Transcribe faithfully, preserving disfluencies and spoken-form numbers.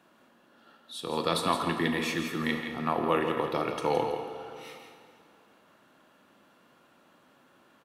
So that's not going to be an issue for me. I'm not worried about that at all.